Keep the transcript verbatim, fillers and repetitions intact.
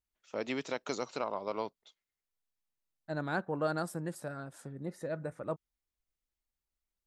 فدي بتركز اكتر على العضلات. انا معاك والله، انا اصلا نفسي في نفسي ابدا في الاب